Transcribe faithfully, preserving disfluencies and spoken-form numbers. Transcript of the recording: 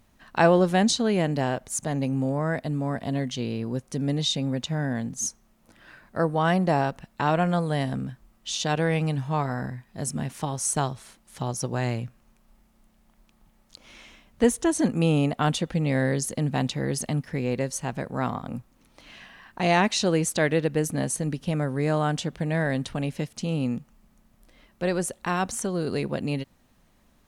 I will eventually end up spending more and more energy with diminishing returns, or wind up out on a limb, shuddering in horror as my false self falls away. This doesn't mean entrepreneurs, inventors, and creatives have it wrong. I actually started a business and became a real entrepreneur in twenty fifteen, but it was absolutely what needed.